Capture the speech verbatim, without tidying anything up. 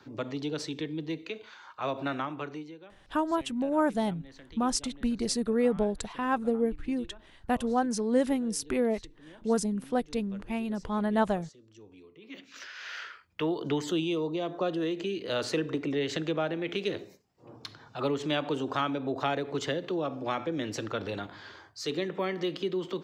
भर दीजिएगा सीटेड में देख के, आप अपना नाम भर दीजिएगा. How much more then must it be disagreeable to have the repute that one's living spirit was inflicting pain upon another? तो दोस्तों ये हो गया आपका जो है कि सेल्फ डिक्लेरेशन के बारे में. ठीक है, अगर उसमें आपको जुकाम है, बुखार है, कुछ है तो आप वहाँ पे मेंशन कर देना. सेकेंड पॉइंट देखिए दोस्तों,